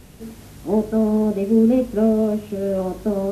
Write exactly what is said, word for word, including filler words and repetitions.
Entendez-vous les cloches, entendez